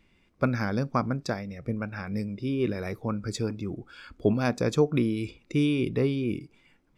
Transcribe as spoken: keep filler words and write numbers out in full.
ปัญหาเรื่องความมั่นใจเนี่ยเป็นปัญหาหนึ่งที่หลายๆคนเผชิญอยู่ผมอาจจะโชคดีที่ได้